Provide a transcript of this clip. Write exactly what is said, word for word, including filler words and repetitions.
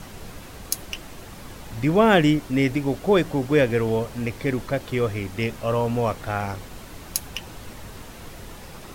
Diwali nĩ thigũkũ ĩkũngũyagĩrwo nĩ kĩruka kĩa ũhĩndĩ oro mwaka.